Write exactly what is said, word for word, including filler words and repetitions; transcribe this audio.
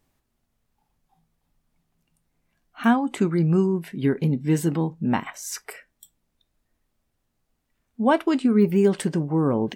How to remove your invisible mask. What would you reveal to the world